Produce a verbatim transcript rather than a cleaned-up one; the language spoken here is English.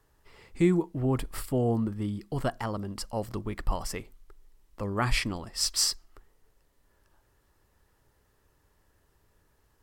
Who would form the other element of the Whig Party? The Rationalists.